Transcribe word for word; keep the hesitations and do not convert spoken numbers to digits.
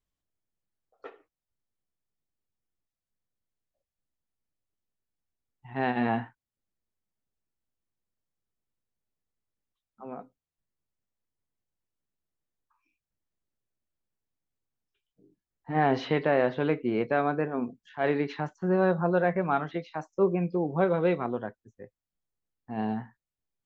হ্যাঁ, আমার হ্যাঁ সেটাই আসলে কি এটা আমাদের উম শারীরিক স্বাস্থ্য যেভাবে ভালো রাখে মানসিক স্বাস্থ্যও কিন্তু উভয় ভাবেই ভালো রাখতেছে। হ্যাঁ